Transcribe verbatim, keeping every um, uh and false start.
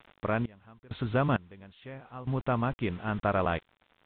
peran yang hampir sezaman dengan Syekh Al-Mutamakin antara lain